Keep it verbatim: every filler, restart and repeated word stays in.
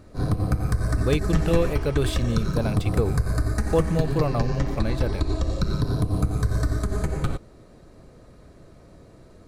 वैकुंठ एकादशीनि गोनांथिखौ पद्म पुराणाव मुंख'नाय जादों।